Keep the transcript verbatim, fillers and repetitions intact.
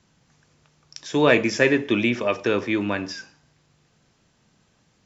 so I decided to leave after a few months